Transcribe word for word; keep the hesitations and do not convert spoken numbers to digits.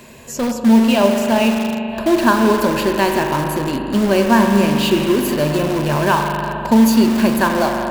So smoky outside. 通常我总是待在房子里，因为外面是如此的烟雾缭绕，空气太脏了。